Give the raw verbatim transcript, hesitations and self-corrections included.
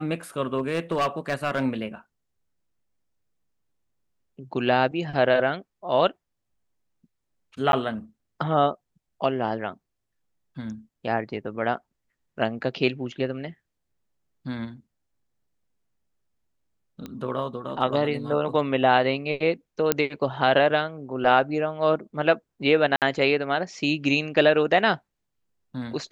Mix कर दोगे तो आपको कैसा रंग मिलेगा? गुलाबी, हरा रंग और लाल रंग। हाँ, और लाल रंग। हम्म। यार ये तो बड़ा रंग का खेल पूछ लिया तुमने। हम्म। दौड़ाओ दौड़ाओ थोड़ा सा अगर इन दिमाग दोनों को। को मिला देंगे तो देखो, हरा रंग, गुलाबी रंग और मतलब ये बनाना चाहिए तुम्हारा सी ग्रीन कलर होता है ना, हम्म। उस